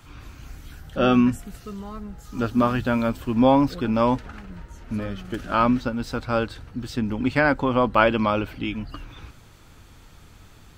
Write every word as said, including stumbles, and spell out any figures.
Ähm, früh morgens. Das mache ich dann ganz früh morgens, oder genau. Ne, spät abends, dann ist das halt ein bisschen dunkel. Ich kann ja kurz auch beide Male fliegen.